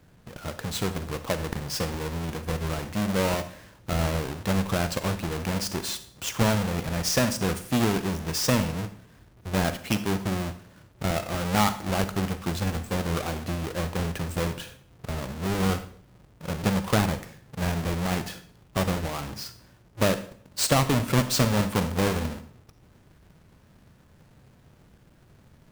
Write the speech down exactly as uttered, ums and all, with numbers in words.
uh, conservative Republicans say, well, we need a voter I D law. Uh, Democrats argue against it strongly, and I sense their fear is the same, that people who uh, are not likely to present a voter I D are going to vote uh, more uh, Democratic than they might otherwise. But stopping from someone from voting